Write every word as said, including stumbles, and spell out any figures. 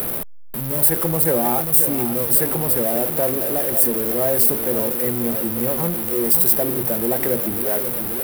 no sé cómo se va, sí, no sé cómo se va a adaptar la, el cerebro a esto, pero en mi opinión esto está limitando la creatividad.